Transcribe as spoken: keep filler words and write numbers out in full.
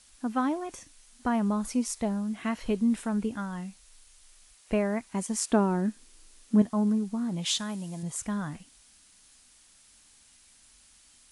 A violet by a mossy stone, half hidden from the eye, fair as a star when only one is shining in the sky.